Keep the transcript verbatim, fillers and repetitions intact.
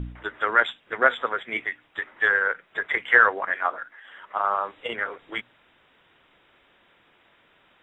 the, the rest the rest of us need to, to, to, to take care of one another. Um, you know, we